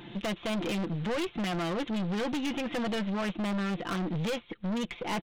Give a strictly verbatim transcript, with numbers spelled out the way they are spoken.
that sent in voice memos. We will be using some of those voice memos on this week's episode.